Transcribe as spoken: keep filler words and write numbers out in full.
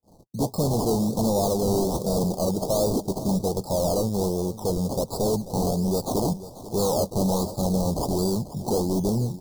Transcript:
Bitcoin is in, in a lot of ways an arbitrage between Boulder, Colorado, where we're recording this episode, and New York City, where our camera is kind of on Twitter, Joe Rubin,